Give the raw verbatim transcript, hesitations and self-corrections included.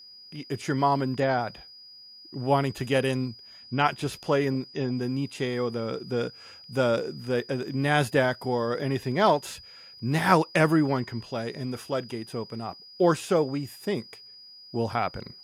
it's your mom and dad wanting to get in, not just play in, in the Niche or the the the the uh, NASDAQ or anything else. Now everyone can play, and the floodgates open up, or so we think will happen.